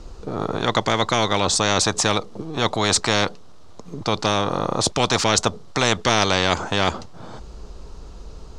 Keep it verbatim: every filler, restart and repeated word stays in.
joka päivä kaukalossa ja sitten siellä joku iskee tota, Spotifysta play päälle ja, ja